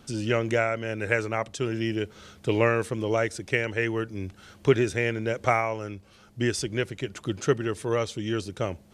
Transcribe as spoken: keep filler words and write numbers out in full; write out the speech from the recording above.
This is a young guy, man, that has an opportunity to, to learn from the likes of Cam Hayward and put his hand in that pile and be a significant contributor for us for years to come.